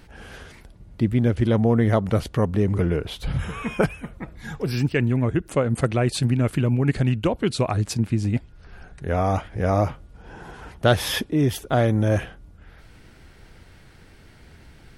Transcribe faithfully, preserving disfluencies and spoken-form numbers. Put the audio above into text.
Die Wiener Philharmoniker haben das Problem gelöst. Und Sie sind ja ein junger Hüpfer im Vergleich zu den Wiener Philharmonikern, die doppelt so alt sind wie Sie. Ja, ja. Das ist eine